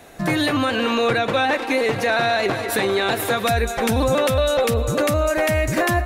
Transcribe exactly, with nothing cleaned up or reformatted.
दिल मन मोरा बहके जाए सैया सबर को तोरे